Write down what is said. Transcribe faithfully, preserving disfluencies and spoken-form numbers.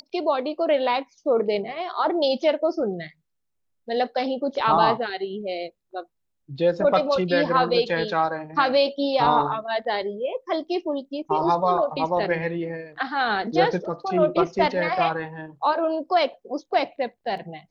की बॉडी को रिलैक्स छोड़ देना है और नेचर को सुनना है। मतलब कहीं कुछ आवाज हाँ, आ रही है, मतलब जैसे छोटी पक्षी मोटी बैकग्राउंड में हवे की, चहचहा रहे हैं। हवे की आ- हाँ आवाज आ रही है हल्की फुल्की सी, हाँ, उसको हवा नोटिस हवा बह करना रही है, है। हाँ, या फिर जस्ट उसको पक्षी नोटिस पक्षी करना है चहचहा रहे हैं। और उनको एक, उसको एक्सेप्ट करना है।